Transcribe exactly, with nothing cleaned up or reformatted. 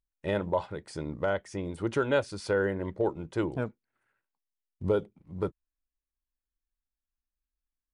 antibiotics and vaccines, which are necessary and important too. Yep. But but